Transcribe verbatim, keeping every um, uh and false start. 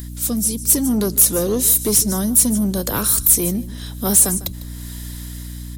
Von siebzehnhundertzwölf bis neunzehnhundertachtzehn war Sankt